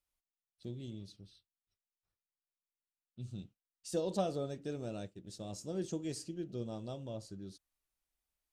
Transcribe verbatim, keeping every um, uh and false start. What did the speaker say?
Çok ilginçmiş. İşte o tarz örnekleri merak etmiştim aslında ve çok eski bir dönemden bahsediyorsun.